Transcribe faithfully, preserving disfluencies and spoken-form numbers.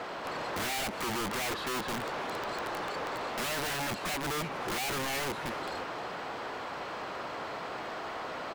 right up to the dry season. Weather on the property, a lot of rain.